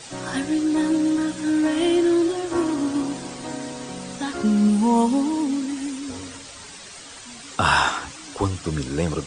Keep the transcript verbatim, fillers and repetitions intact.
I remember the rain on the roof that morning. Ah, quanto me lembro